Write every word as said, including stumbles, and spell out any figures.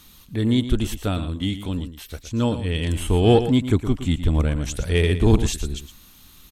レニーとリスターのディーコニッツたちの演奏をにきょく聴いてもらいました。えー、どうでしたでしょうか。